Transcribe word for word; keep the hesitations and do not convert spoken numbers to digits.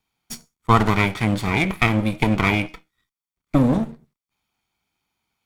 for the right hand side, and we can write two